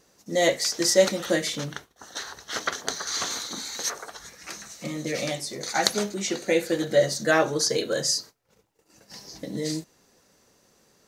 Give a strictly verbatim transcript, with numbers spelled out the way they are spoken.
Next, the second question and their answer. I think we should pray for the best. God will save us. And then